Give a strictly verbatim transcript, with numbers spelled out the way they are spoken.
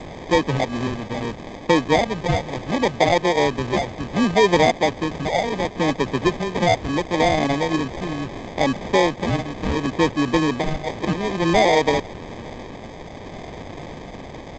Great to have you here today. So grab a Bible. If you have a Bible or a device, if you hold it up like this, and all of our campus, so just hold it up and look around. I want you to see, I'm so proud of you, even if you bring your Bible. I want you to know that